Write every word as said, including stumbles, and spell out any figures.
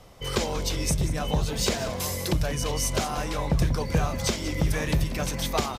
Chodzi z kim ja wożę się, tutaj zostają tylko prawdziwi, weryfikacja trwa.